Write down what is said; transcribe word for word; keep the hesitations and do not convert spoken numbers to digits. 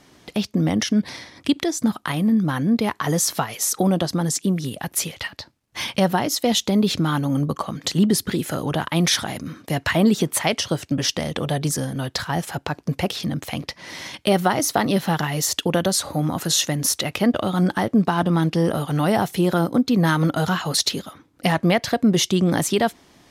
Echten Menschen gibt es noch einen Mann, der alles weiß, ohne dass man es ihm je erzählt hat. Er weiß, wer ständig Mahnungen bekommt, Liebesbriefe oder Einschreiben, wer peinliche Zeitschriften bestellt oder diese neutral verpackten Päckchen empfängt. Er weiß, wann ihr verreist oder das Homeoffice schwänzt. Er kennt euren alten Bademantel, eure neue Affäre und die Namen eurer Haustiere. Er hat mehr Treppen bestiegen als jeder